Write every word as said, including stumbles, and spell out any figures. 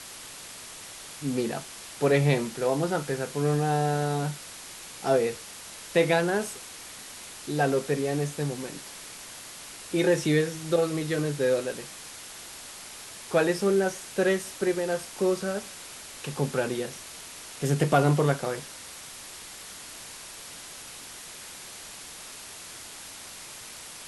Mira, por ejemplo, vamos a empezar por una... A ver, te ganas la lotería en este momento y recibes dos millones de dólares. ¿Cuáles son las tres primeras cosas que comprarías? Que se te pasan por la cabeza.